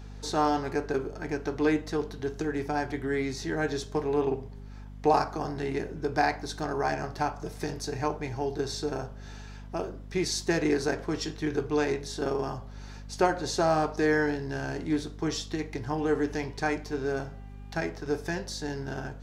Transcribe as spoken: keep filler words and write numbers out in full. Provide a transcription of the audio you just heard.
On. I got the I got the blade tilted to thirty-five degrees. Here I just put a little block on the the back that's going to ride on top of the fence to help me hold this uh, uh, piece steady as I push it through the blade. So uh, start the saw up there and uh, use a push stick and hold everything tight to the tight to the fence and uh,